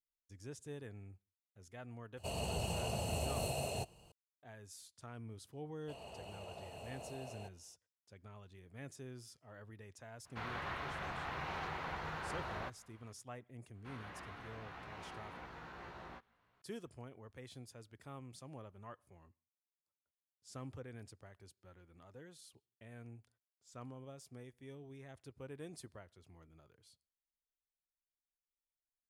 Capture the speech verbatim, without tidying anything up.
existed and has gotten more difficult as, as time moves forward, technology advances, and as technology advances, our everyday tasks can be accomplished faster. So fast, even a slight inconvenience can feel catastrophic, to the point where patience has become somewhat of an art form. Some put it into practice better than others, and some of us may feel we have to put it into practice more than others.